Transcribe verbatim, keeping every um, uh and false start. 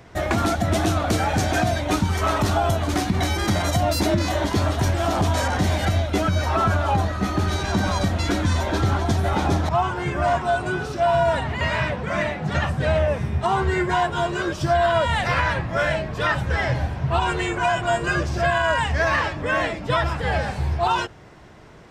Only revolution can bring justice. Only revolution can bring justice. Only revolution can bring justice.